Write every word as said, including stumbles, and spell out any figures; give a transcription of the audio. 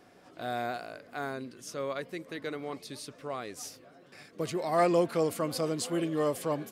Uh, and so I think they're going to want to surprise. But you are a local from southern Sweden. You are from